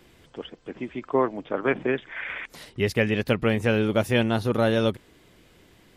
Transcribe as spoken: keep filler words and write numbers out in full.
específicos muchas veces. Y es que el director provincial de Educación ha subrayado que